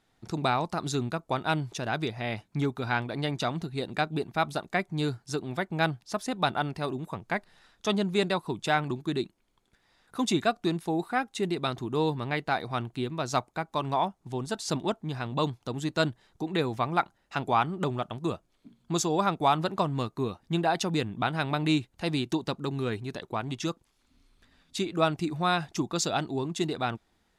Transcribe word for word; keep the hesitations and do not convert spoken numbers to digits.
Thông báo tạm dừng các quán ăn, trà đá vỉa hè, nhiều cửa hàng đã nhanh chóng thực hiện các biện pháp giãn cách như dựng vách ngăn, sắp xếp bàn ăn theo đúng khoảng cách, cho nhân viên đeo khẩu trang đúng quy định. Không chỉ các tuyến phố khác trên địa bàn thủ đô mà ngay tại Hoàn Kiếm và dọc các con ngõ vốn rất sầm uất như Hàng Bông, Tống Duy Tân cũng đều vắng lặng, hàng quán đồng loạt đóng cửa. Một số hàng quán vẫn còn mở cửa nhưng đã cho biển bán hàng mang đi thay vì tụ tập đông người như tại quán như trước. Chị Đoàn Thị Hoa, chủ cơ sở ăn uống trên địa bàn